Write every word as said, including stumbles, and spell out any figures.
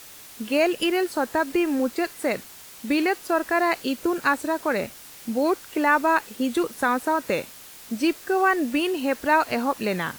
ᱜᱮᱞ ᱤᱨᱟᱹᱞ ᱥᱚᱛᱟᱵᱫᱤ ᱢᱩᱪᱟᱹᱫ ᱥᱮᱫ ᱵᱤᱞᱟᱹᱛ ᱥᱚᱨᱠᱟᱨᱟᱜ ᱤᱛᱩᱱ ᱟᱥᱲᱟ ᱠᱚᱨᱮ ᱵᱳᱴ ᱠᱞᱟᱵᱽ ᱟᱜ ᱦᱤᱡᱩᱜ ᱥᱟᱣ ᱥᱟᱣᱛᱮ ᱡᱤᱵᱠᱟᱹᱣᱟᱱ ᱵᱤᱱ ᱦᱮᱯᱨᱟᱣ ᱮᱦᱚᱵ ᱞᱮᱱᱟ ᱾